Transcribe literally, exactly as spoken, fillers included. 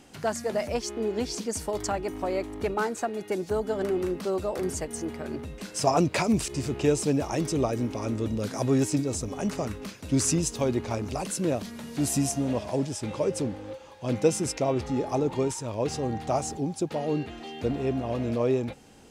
dass wir da echt ein richtiges Vorzeigeprojekt gemeinsam mit den Bürgerinnen und Bürgern umsetzen können. Es war ein Kampf, die Verkehrswende einzuleiten in Baden-Württemberg, aber wir sind erst am Anfang. Du siehst heute keinen Platz mehr, du siehst nur noch Autos und Kreuzungen. Und das ist, glaube ich, die allergrößte Herausforderung, das umzubauen, dann eben auch eine neue